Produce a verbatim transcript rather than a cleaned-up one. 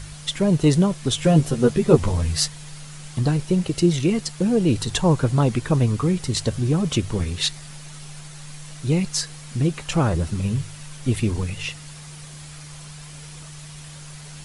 Strength is not the strength of the bigger boys, and I think it is yet early to talk of my becoming greatest of the Ojibways. Yet make trial of me, if you wish.